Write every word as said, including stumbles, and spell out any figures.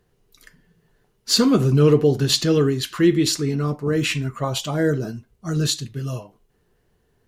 Some of the notable distilleries previously in operation across Ireland are listed below.